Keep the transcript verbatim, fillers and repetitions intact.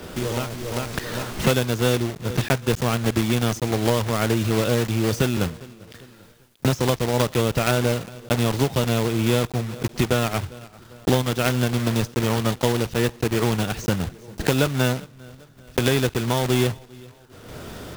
فلا نزال نتحدث عن نبينا صلى الله عليه وآله وسلم، نسأل الله تبارك وتعالى أن يرزقنا وإياكم اتباعه. اللهم اجعلنا ممن يستمعون القول فيتبعون أحسنه. تكلمنا في الليلة الماضية